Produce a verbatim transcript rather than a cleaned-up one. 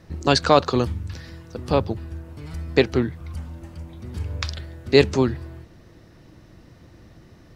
Nice card colour. It's like purple. Purple. Purple.